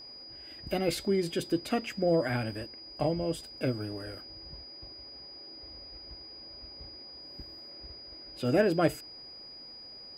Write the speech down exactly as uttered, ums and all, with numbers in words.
And I squeeze just a touch more out of it, almost everywhere. So that is my